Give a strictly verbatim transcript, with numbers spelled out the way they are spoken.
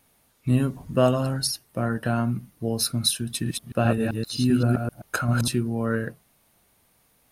New Ballar's Bar Dam was constructed by the Kiowa County Water.